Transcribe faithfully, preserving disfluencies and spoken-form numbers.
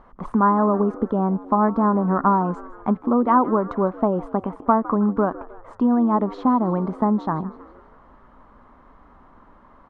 A smile always began far down in her eyes and flowed outward to her face like a sparkling brook stealing out of shadow into sunshine.